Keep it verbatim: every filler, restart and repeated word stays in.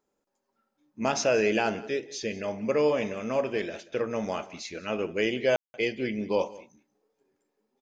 Más adelante se nombró en honor del astrónomo aficionado belga Edwin Goffin.